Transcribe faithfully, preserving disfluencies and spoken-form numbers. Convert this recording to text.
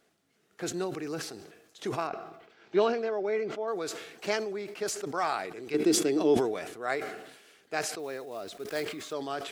because nobody listened. It's too hot. The only thing they were waiting for was, can we kiss the bride and get this thing over with, right? That's the way it was. But thank you so much.